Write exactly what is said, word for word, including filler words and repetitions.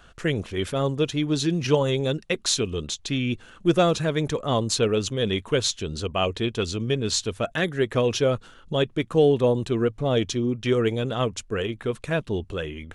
Brinkley found that he was enjoying an excellent tea without having to answer as many questions about it as a Minister for Agriculture might be called on to reply to during an outbreak of cattle plague.